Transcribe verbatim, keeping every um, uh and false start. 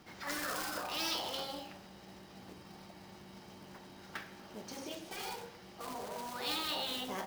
What does he say? Oh, eh. That